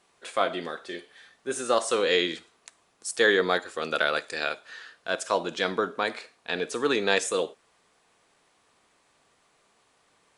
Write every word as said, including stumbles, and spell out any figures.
five D Mark two. This is also a stereo microphone that I like to have. Uh, it's called the Gembird mic, and it's a really nice little